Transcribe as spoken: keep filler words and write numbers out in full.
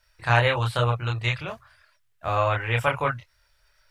दिखा रहे हैं वो सब आप लोग देख लो और रेफर कोड